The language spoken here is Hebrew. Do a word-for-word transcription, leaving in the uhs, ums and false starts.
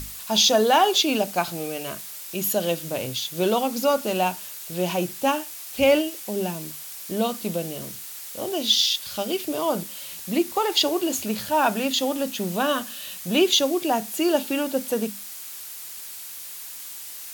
השלל שילקח ממנה יישרף באש. ולא רק זאת, אלא והייתה תל עולם, לא תיבנר. זה עונש חריף מאוד. בלי כל אפשרות לסליחה, בלי אפשרות לתשובה, בלי אפשרות להציל אפילו את הצדיק.